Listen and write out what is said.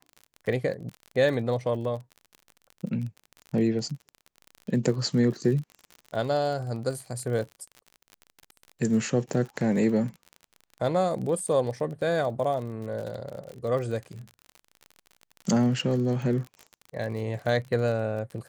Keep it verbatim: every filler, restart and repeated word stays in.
ميكانيكا جامد ده ما شاء الله. مم. حبيبي بس. انت قسم ايه قلت لي؟ انا هندسة حاسبات. المشروع بتاعك كان ايه بقى؟ انا بص، هو المشروع بتاعي عبارة عن آه، جراج ذكي. اه ما شاء الله حلو. يعني حاجة كده في